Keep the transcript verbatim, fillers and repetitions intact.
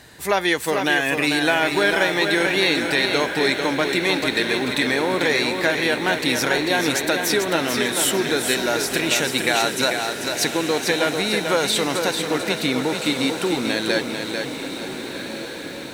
Flavio Fornari, la guerra in Medio Oriente. Dopo i combattimenti delle ultime ore, i carri armati israeliani stazionano nel sud della striscia di Gaza. Secondo Tel Aviv sono stati colpiti imbocchi di tunnel.